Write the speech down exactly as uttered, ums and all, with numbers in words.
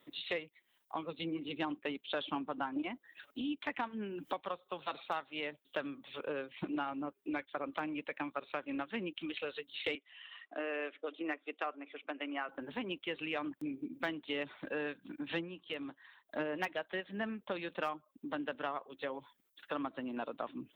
Dzisiaj o godzinie dziewiątej przeszłam badanie i czekam po prostu w Warszawie, jestem w, na, na, na kwarantannie, czekam w Warszawie na wynik i myślę, że dzisiaj w godzinach wieczornych już będę miała ten wynik. Jeżeli on będzie wynikiem negatywnym, to jutro będę brała udział w Zgromadzeniu Narodowym.